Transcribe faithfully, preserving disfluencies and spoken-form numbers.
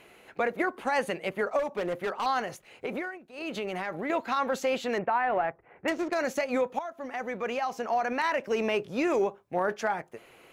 But if you're present, if you're open, if you're honest, if you're engaging and have real conversation and dialect, this is going to set you apart from everybody else and automatically make you more attractive.